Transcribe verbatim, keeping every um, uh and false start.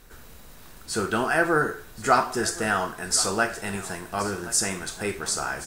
So don't ever drop this down and select anything other than same as paper size.